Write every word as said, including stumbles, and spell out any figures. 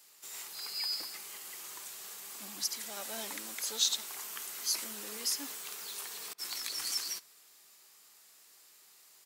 Man muss die Wabe halt immer zuerst ein bisschen lösen.